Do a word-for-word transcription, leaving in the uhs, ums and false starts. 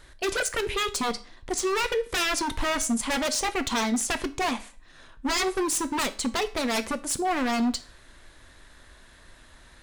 It is computed that eleven thousand persons have at several times suffered death, rather than submit to break their eggs at the smaller end.